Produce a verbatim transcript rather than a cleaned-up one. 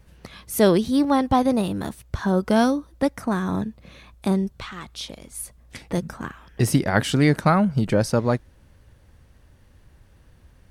So he went by the name of Pogo the Clown and Patches the Clown. Is he actually a clown? He dressed up like...